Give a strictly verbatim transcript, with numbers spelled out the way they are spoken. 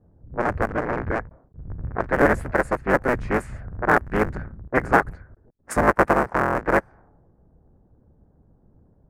relativamente a teoria trebuie să fie precis, rapid, exact. Să ne putem conclude.